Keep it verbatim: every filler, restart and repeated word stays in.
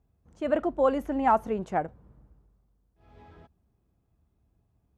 చివరకు పోలీసుల్ని ఆశ్రయించాడు.